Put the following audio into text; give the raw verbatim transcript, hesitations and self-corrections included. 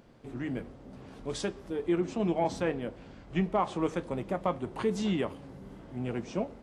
lui-même. Donc cette éruption nous renseigne d'une part sur le fait qu'on est capable de prédire une éruption,